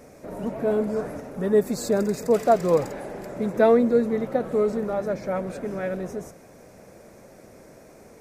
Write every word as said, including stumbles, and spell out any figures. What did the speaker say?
do câmbio beneficiando o exportador. Então, em dois mil e quatorze, nós achávamos que não era necessário.